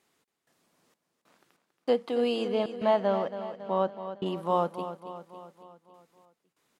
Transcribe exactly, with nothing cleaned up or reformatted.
Dydw i ddim yn meddwl bod hi fod i.